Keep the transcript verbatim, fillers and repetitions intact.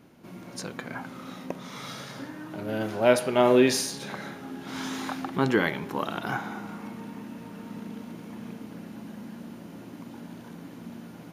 That's okay. And then last but not least, my dragonfly.